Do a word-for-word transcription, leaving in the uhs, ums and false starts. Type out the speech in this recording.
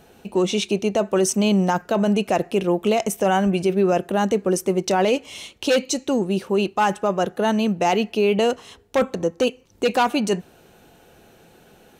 कोशिश की तो पुलिस ने नाकाबंदी करके रोक लिया। इस दौरान बीजेपी वर्करां ते पुलिस के विचाले खिच्च-धू भी हुई। भाजपा वर्करां ने बैरीकेड पुट दिते ते काफ़ी